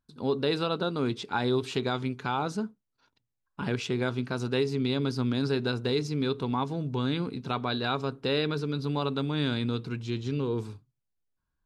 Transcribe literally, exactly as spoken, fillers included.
ou dez horas da noite. Aí eu chegava em casa, aí eu chegava em casa dez e meia mais ou menos, aí das dez e meia eu tomava um banho e trabalhava até mais ou menos uma hora da manhã, e no outro dia de novo.